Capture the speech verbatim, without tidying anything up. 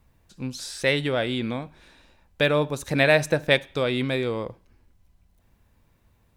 un sello ahí, ¿no? Pero pues genera este efecto ahí medio...